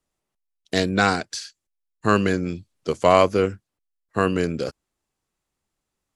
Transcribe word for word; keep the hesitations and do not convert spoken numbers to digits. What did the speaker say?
and not Herman the father, Herman the